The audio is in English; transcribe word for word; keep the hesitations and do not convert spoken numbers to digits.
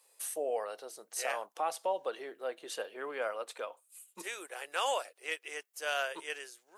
four. That doesn't sound yeah. possible, but here, like you said, here we are. Let's go. Dude, I know it. It it uh, it is